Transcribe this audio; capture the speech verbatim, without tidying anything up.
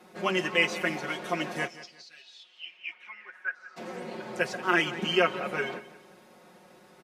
One of the best things about coming to it is you, you come with this, this idea about